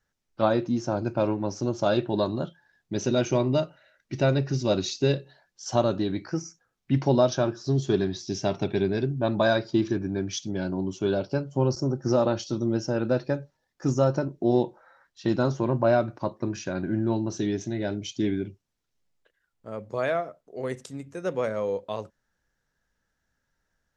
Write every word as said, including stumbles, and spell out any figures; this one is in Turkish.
Gayet iyi sahne performansına sahip olanlar. Mesela şu anda bir tane kız var işte, Sara diye bir kız. Bipolar şarkısını söylemişti Sertab Erener'in. Ben bayağı keyifle dinlemiştim yani onu söylerken. Sonrasında da kızı araştırdım vesaire derken kız zaten o şeyden sonra bayağı bir patlamış yani. Ünlü olma seviyesine gelmiş diyebilirim. Ha, Baya o etkinlikte de baya o